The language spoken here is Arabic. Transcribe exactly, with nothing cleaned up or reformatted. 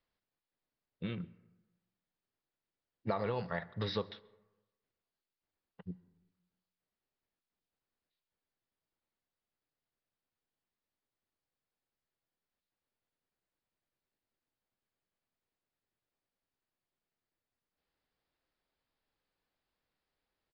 امم. اللي عملوهم معاك بالظبط.